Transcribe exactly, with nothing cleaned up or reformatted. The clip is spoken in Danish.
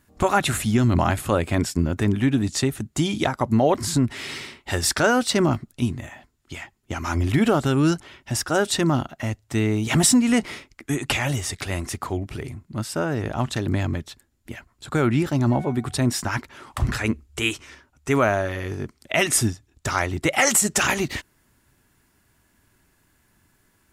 på Radio fire med mig, Frederik Hansen, og den lyttede vi til, fordi Jakob Mortensen havde skrevet til mig, en af ja, jeg har mange lyttere derude, havde skrevet til mig, at øh, jamen sådan en lille øh, kærlighedserklæring til Coldplay. Og så øh, aftalte jeg med ham, at ja, så kunne jeg jo lige ringe ham op, og vi kunne tage en snak omkring det. Det var øh, altid dejligt. Det er altid dejligt.